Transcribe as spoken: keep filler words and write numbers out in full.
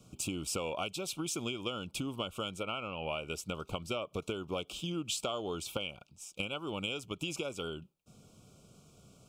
too. So I just recently learned, two of my friends, and I don't know why this never comes up, but they're like huge Star Wars fans, and everyone is, but these guys are